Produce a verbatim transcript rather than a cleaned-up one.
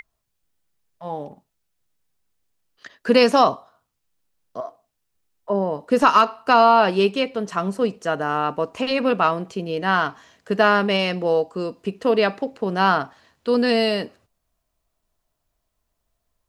어. 그래서 어 어 그래서 아까 얘기했던 장소 있잖아. 뭐 테이블 마운틴이나 그다음에 뭐 그 빅토리아 폭포나 또는